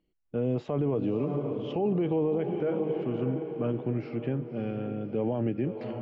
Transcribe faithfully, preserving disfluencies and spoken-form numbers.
Ee, Saliba diyorum. Sol bek olarak da sözüm ben konuşurken ee, devam edeyim.